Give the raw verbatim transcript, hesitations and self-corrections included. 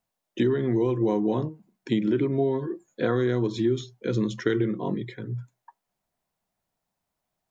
During World War One, the Littlemoor area was used as an Australian Army camp.